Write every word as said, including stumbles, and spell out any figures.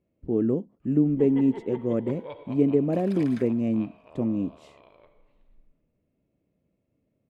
Polo, lum be ng'ich e gode, yiende maralum be ng'eny to ng'ich.